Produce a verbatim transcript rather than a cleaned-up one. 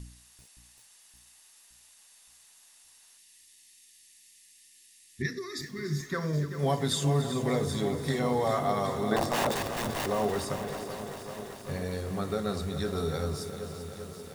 Vê duas coisas que é um, um absurdo no Brasil, que é o, a, o legislativo, o orçamento, é, mandando as medidas, as,